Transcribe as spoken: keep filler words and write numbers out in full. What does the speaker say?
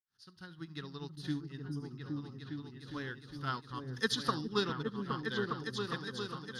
Sometimes we can get a little too in, we can get a little, get a little player style. It's just a little bit of a, it's just a little, it's